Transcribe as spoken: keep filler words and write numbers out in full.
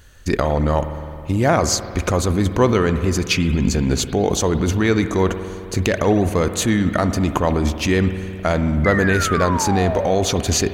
It or not, he has, because of his brother and his achievements in the sport. So it was really good to get over to Anthony Crowler's gym and reminisce with Anthony, but also to sit